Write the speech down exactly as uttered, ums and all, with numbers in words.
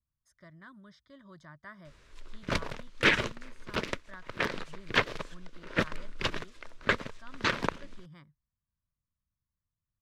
करना मुश्किल हो जाता है कि बाकी के अन्य सारे प्राकृतिक दिन उनके शायर के लिए कुछ कम महत्व के हैं।